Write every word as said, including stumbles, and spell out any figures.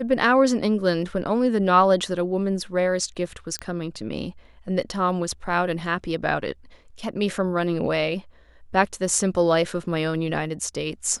There had been hours in England when only the knowledge that a woman's rarest gift was coming to me, and that Tom was proud and happy about it, kept me from running away, back to the simple life of my own United States.